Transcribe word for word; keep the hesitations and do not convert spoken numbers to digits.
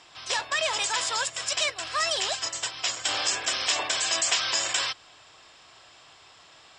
やっぱりあれが消失事件の犯人？